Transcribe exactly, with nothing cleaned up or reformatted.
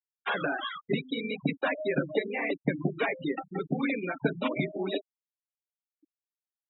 Реки Микитаки разгоняет, как бугаки. Мы курим на ходу и улиц.